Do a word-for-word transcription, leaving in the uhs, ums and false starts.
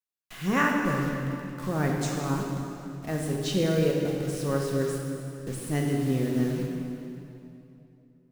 "Happen!" cried Trot, as the chariot of the sorceress descended near them.